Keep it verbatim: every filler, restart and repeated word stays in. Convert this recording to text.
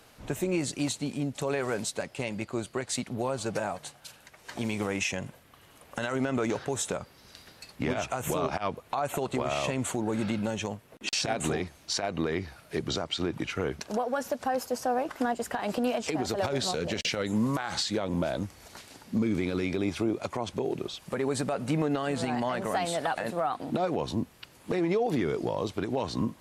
The thing is, is the intolerance that came because Brexit was about immigration. And I remember your poster, yeah, which I thought, well, how, I thought it well, was shameful what you did, Nigel. Sadly, shameful. sadly, it was absolutely true. What was the poster, sorry? Can I just cut in? Can you educate us a little bit more? It was a poster just showing mass young men moving illegally through across borders. But it was about demonising right, migrants. And saying that that was and wrong. No, it wasn't. I mean, in your view it was, but it wasn't.